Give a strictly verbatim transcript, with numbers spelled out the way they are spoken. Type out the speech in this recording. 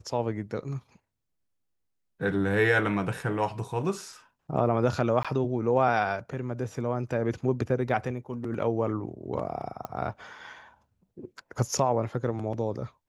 صعبة جدا. اللي هي لما دخل لوحده خالص. اه لما دخل لوحده واللي هو بيرماديث، اللي هو انت بتموت بترجع تاني كله الاول و كانت صعبة. انا فاكر الموضوع ده.